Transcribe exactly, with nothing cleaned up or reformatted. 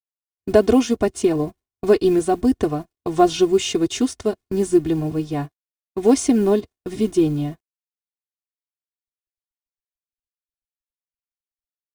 до дрожи по телу, во имя забытого, в вас живущего чувства незыблемого «Я». восемь ноль. Введение.